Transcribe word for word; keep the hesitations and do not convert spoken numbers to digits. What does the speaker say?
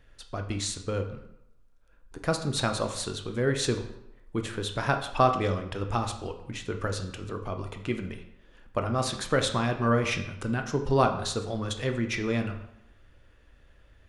by Beast Suburban. The Customs House officers were very civil, which was perhaps partly owing to the passport which the President of the Republic had given me, but I must express my admiration at the natural politeness of almost every Chileno.